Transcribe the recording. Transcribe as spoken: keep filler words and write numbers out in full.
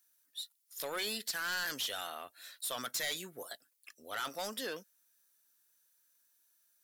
Three times, y'all. So I'm going to tell you what. What I'm going to do.